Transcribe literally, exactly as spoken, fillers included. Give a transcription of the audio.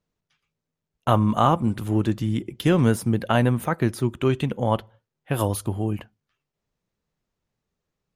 Am Abend wurde die Kirmes mit einem Fackelzug durch den Ort herausgeholt.